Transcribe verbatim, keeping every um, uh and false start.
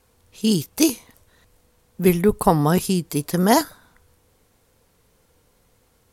Hiti. Vill du komma hit till mig?